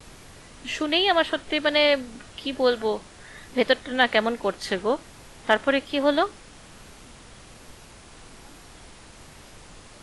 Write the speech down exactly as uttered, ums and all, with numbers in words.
শুনেই আমার সত্যি মানে কি বলবো, ভেতরটা না কেমন করছে গো। তারপরে কি হলো?